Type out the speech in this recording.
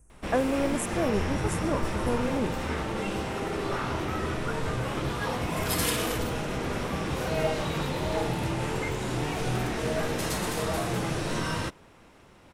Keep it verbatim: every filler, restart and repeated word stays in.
Only in the spring. Let us look before we leave.